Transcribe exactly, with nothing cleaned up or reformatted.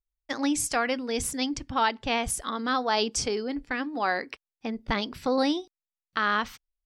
recently started listening to podcasts on my way to and from work, and thankfully, I